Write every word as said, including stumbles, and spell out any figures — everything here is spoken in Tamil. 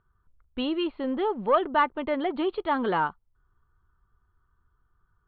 P V Sindhu world பேட்மிண்டன்ல ஜெயிச்சிட்டாங்களா?